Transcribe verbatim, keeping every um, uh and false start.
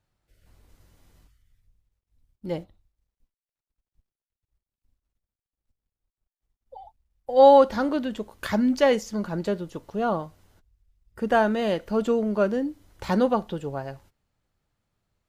네. 어, 단 것도 좋고, 감자 있으면 감자도 좋고요. 그 다음에 더 좋은 거는 단호박도 좋아요.